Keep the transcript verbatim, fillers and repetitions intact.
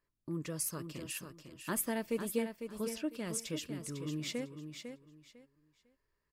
اونجا ساکن شد. از طرف دیگه خسرو که از چشم دور میشه